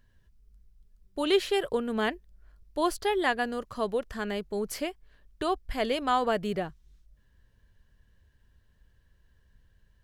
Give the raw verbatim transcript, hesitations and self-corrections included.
পুলিশের অনুমান, পোস্টার লাগানোর খবর থানায় পৌঁছে টোপ ফেলে মাওবাদীরা